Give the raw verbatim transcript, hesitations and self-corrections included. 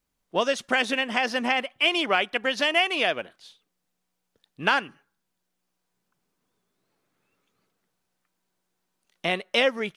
Well, this president hasn't had any right to present any evidence. None. And every